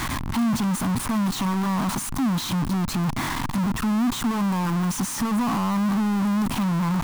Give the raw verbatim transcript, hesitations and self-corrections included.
paintings and furniture were of astonishing beauty, and between each window was a silver arm holding the camera.